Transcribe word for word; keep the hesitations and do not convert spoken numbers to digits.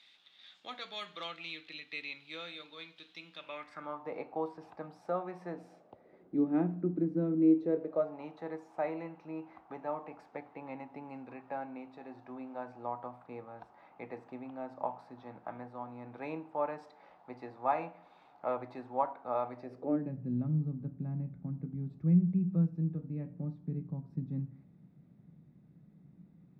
What about broadly utilitarian? Here you're going to think about some of the ecosystem services. You have to preserve nature because nature is silently, without expecting anything in return, nature is doing us lot of favors. It is giving us oxygen, Amazonian rainforest, which is why uh, which is what uh, which is called as the lungs of the planet, contributes twenty percent of the atmospheric oxygen.